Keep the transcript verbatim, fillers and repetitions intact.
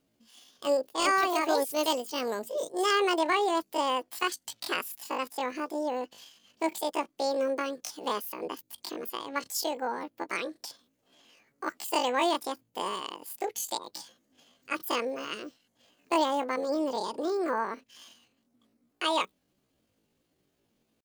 En, en prestation som är väldigt framgångsrik. Nej, men det var ju ett eh, tvärtkast för att jag hade ju vuxit upp inom bankväsendet kan man säga. Jag har varit tjugo år på bank. Och så det var ju ett jättestort steg att sen eh, börja jobba med inredning och ja,